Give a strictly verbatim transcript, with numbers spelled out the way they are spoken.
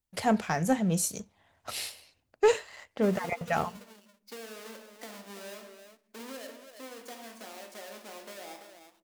看盘子还没洗，就是大概这样。就感觉如果就是家庭小孩、小孩小孩都来。